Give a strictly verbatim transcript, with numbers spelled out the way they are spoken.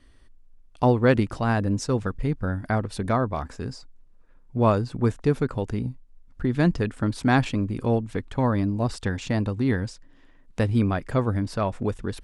already clad in silver paper out of cigar boxes, was, with difficulty, prevented from smashing the old Victorian lustre chandeliers, that he might cover himself with